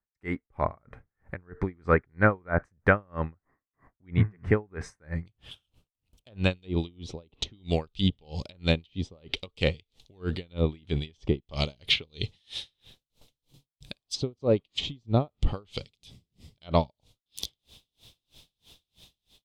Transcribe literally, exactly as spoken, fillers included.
escape pod. And Ripley was like, no, that's dumb. We need to kill this thing. And then they lose like two more people. And then she's like, okay, we're going to leave in the escape pod, actually. So it's like, she's not perfect at all.